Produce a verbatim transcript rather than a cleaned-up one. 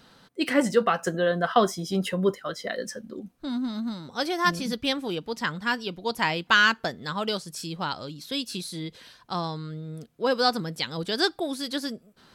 一开始就把整个人的好奇心全部挑起来的程度。哼哼哼，而且它其实篇幅也不长，它也不过才八本，然后六十七话而已，所以其实嗯，我也不知道怎么讲，我觉得这个故事就是